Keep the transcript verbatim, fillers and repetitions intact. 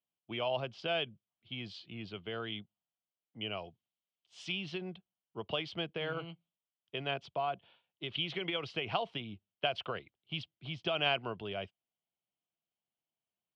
we all had said he's he's a very, you know, seasoned replacement there mm-hmm. in that spot. If he's going to be able to stay healthy, that's great. He's he's done admirably, I think.